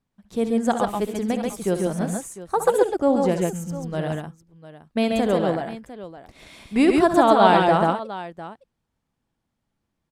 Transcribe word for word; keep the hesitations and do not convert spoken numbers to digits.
Kendinizi affettirmek istiyorsanız hazırlıklı olacaksınız bunlara. Mental olarak. Büyük hatalarda